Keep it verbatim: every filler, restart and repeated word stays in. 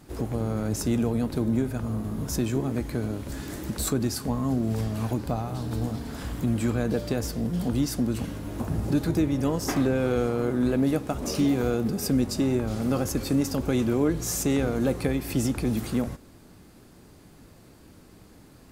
pour euh, essayer de l'orienter au mieux vers un, un séjour avec euh, soit des soins ou un repas ou euh, une durée adaptée à son envie, son besoin. De toute évidence, le, la meilleure partie euh, de ce métier euh, de réceptionniste employé de hall, c'est euh, l'accueil physique du client.